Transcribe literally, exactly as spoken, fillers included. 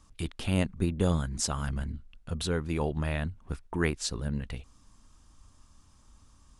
"It can't be done, Simon," observed the old man with great solemnity.